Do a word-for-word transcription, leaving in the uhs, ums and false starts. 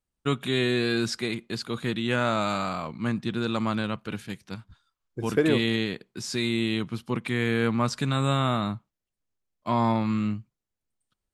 Creo que es que escogería mentir de la manera perfecta. ¿En serio? Porque, sí, pues porque más que nada,